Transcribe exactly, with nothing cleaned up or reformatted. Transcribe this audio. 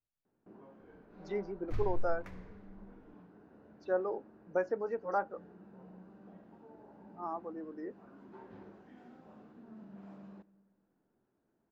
जी, जी, बिल्कुल होता है। चलो, वैसे मुझे थोड़ा क हाँ, बोलिए, बोलिए।